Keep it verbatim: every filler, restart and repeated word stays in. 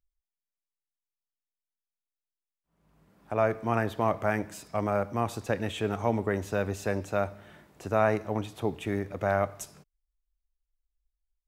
Hello, my name is Mark Banks. I'm a Master Technician at Holmer Green Service Centre. Today I want to talk to you about